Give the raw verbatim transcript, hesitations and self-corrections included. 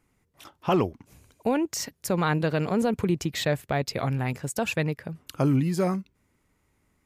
Hallo. Und zum anderen unseren Politikchef bei T-Online, Christoph Schwennecke. Hallo Lisa.